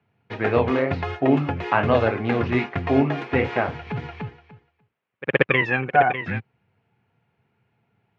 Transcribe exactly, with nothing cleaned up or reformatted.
w w w punt another music punt t k. Presenta.